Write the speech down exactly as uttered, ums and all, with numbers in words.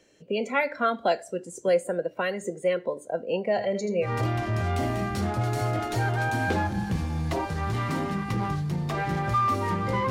The entire complex would display some of the finest examples of Inca engineering.